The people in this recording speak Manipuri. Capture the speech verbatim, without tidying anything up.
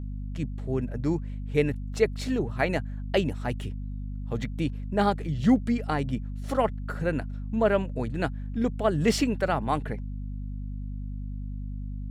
ꯀꯤ ꯐꯣꯟ ꯑꯗꯨ ꯍꯦꯟꯅ ꯆꯦꯛꯁꯤꯜꯂꯨ ꯍꯥꯏꯅ ꯑꯩꯅ ꯍꯥꯏꯈꯤ꯫ ꯍꯧꯖꯤꯛꯇꯤ ꯅꯍꯥꯛ ꯌꯨ. ꯄꯤ. ꯑꯥꯏ. ꯒꯤ ꯐ꯭ꯔꯣꯗ ꯈꯔꯅ ꯃꯔꯝ ꯑꯣꯏꯗꯨꯅ ꯂꯨꯄꯥ ꯂꯤꯁꯤꯡ ꯇꯔꯥ ꯃꯥꯡꯈ꯭ꯔꯦ꯫